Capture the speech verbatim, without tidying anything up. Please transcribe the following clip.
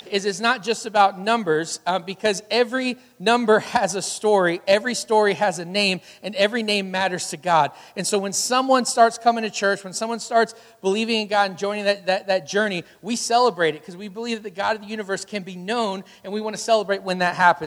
is it's not just about numbers, uh, because every number has a story, every story has a name, and every name matters to God. And so when someone starts coming to church, when someone starts believing in God and joining that, that, that journey, we celebrate it because we believe that the God of the universe can be known, and we want to celebrate when that happens.